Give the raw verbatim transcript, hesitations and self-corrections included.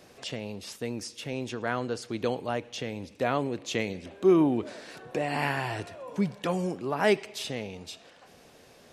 change. Things change around us. We don't like change. Down with change. Boo. Bad. We don't like change.